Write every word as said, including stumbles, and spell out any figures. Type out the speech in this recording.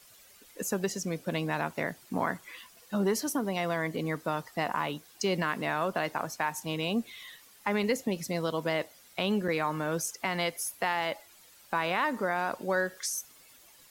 so this is me putting that out there more. Oh, this was something I learned in your book that I did not know, that I thought was fascinating. I mean, this makes me a little bit angry almost. And it's that Viagra works